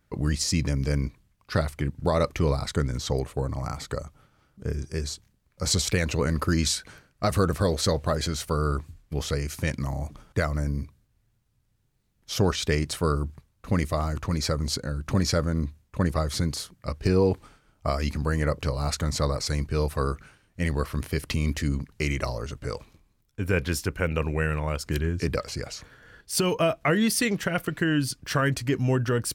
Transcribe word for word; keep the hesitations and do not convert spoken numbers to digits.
We see them then trafficked, brought up to Alaska, and then sold for in Alaska is, is a substantial increase. I've heard of wholesale prices for, we'll say, fentanyl down in source states for twenty-five, twenty-seven, or twenty-seven, twenty-five cents a pill. Uh, you can bring it up to Alaska and sell that same pill for anywhere from fifteen to eighty dollars a pill. Does that just depend on where in Alaska it is? It does, yes. So uh, are you seeing traffickers trying to get more drugs